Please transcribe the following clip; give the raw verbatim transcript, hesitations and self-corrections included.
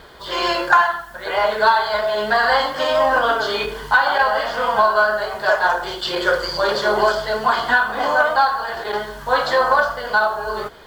Прилягає мій миленький вночі, а я лежу молоденька на печі. Ой, чого ж ти, моя мила, так лежиш, ой, чого ж ти на вулиці.